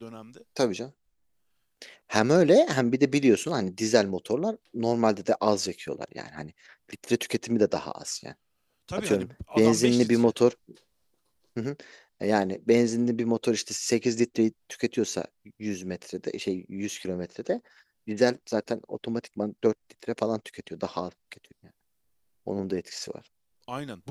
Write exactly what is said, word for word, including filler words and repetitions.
dönemde. Tabii canım. Hem öyle hem bir de biliyorsun hani dizel motorlar normalde de az yakıyorlar yani hani litre tüketimi de daha az yani. Tabii Atıyorum hani benzinli bir motor hı hı. Yani benzinli bir motor işte sekiz litreyi tüketiyorsa yüz metrede şey yüz kilometrede dizel zaten otomatikman dört litre falan tüketiyor. Daha az tüketiyor yani. Onun da etkisi var. Aynen.